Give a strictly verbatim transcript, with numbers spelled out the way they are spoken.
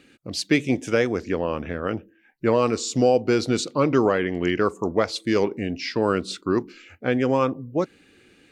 I'm speaking today with Ylan Heron. Ylan is small business underwriting leader for Westfield Insurance Group. And Ylan, what